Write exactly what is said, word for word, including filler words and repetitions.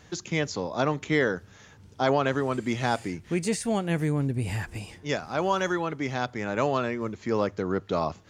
Just cancel. I don't care. I want everyone to be happy. We just want everyone to be happy. Yeah, I want everyone to be happy, and I don't want anyone to feel like they're ripped off.